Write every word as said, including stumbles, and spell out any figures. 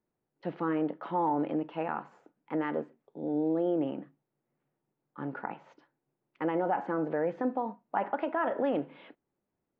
to find calm in the chaos, and that is leaning on Christ. And I know that sounds very simple, like, okay, got it, lean.